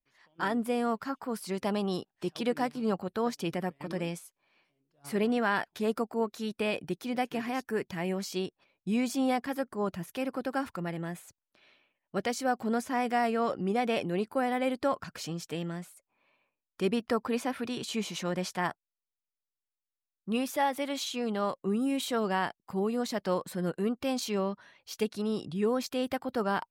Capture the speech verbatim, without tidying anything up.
安全を確保するためにできる限りのことをしていただくことです。それには警告を聞いてできるだけ早く対応し、友人や家族を助けることが含まれます。私はこの災害を皆で乗り越えられると確信しています。デビッド・クリサフリ州首相でした。ニューサーゼル州の運輸省が公用車とその運転手を私的に利用していたことが